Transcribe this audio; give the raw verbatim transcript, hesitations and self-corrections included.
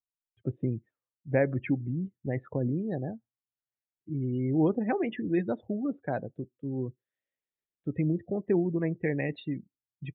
tipo assim, verbo to be na escolinha, né? E o outro é realmente o inglês das ruas, cara. Tu, tu, tu tem muito conteúdo na internet de